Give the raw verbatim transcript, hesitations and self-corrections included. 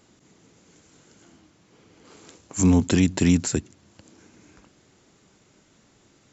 внутри тридцать